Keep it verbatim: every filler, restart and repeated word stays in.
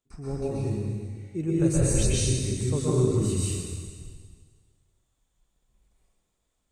pouvant y et le passage s'effectue sans opposition.